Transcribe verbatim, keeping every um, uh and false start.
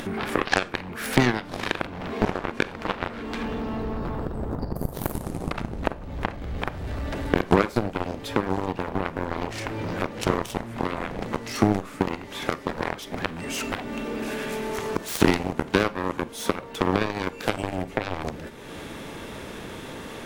for having fear. It wasn't until later revelation that Joseph learned the true fate of the lost manuscript. Seeing the devil had sought to lay a cunning plan